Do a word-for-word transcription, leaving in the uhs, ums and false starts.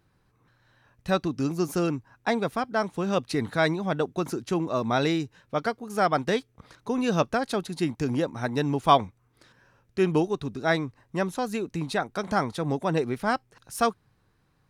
Theo Thủ tướng Johnson, Anh và Pháp đang phối hợp triển khai những hoạt động quân sự chung ở Mali và các quốc gia Baltic, cũng như hợp tác trong chương trình thử nghiệm hạt nhân mô phỏng. Tuyên bố của Thủ tướng Anh nhằm xoa dịu tình trạng căng thẳng trong mối quan hệ với Pháp sau